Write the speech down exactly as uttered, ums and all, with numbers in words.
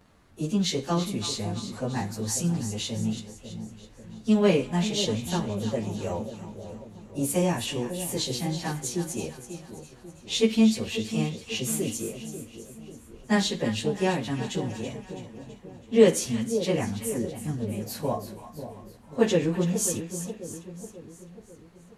一定是高举神和满足心灵的生命，因为那是神造我们的理由。以赛亚书四十三章七节，诗篇九十篇十四节，那是本书第二章的重点。热情这两个字用的没错，或者如果你喜